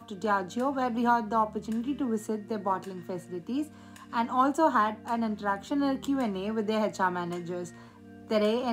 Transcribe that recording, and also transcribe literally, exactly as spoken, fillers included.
to Diageo, where we had the opportunity to visit their bottling facilities and also had an interaction and a Q and A with their H R managers. Tere